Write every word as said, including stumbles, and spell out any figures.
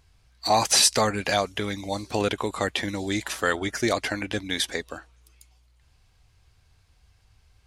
Auth started out doing one political cartoon a week for a weekly alternative newspaper.